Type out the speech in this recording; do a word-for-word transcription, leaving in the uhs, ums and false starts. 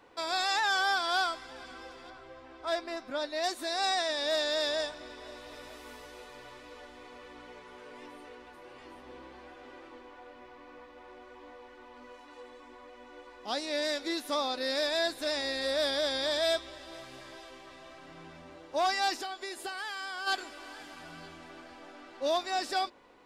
Ai mi proleze ai visoreze o yaşam visar o yaşam